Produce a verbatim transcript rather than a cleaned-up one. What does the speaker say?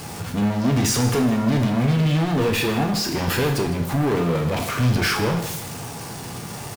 des milliers, des centaines de milliers, des millions de références, et en fait, du coup, euh, avoir plus de choix.